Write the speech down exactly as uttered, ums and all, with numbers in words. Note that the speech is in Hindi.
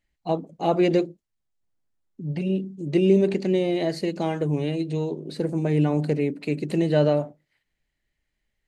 अब आप ये देखो, दिल दिल्ली में कितने ऐसे कांड हुए हैं जो सिर्फ महिलाओं के रेप के, कितने ज्यादा